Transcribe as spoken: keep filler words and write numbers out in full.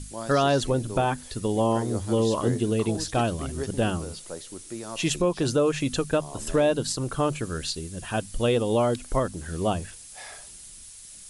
Her eyes went back to the long, low, undulating skyline of the Downs. She spoke as though she took up the thread of some controversy that had played a large part in her life.